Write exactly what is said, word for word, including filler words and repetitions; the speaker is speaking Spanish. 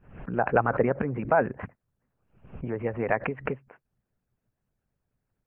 la, la materia principal. Y yo decía, ¿será que es que esto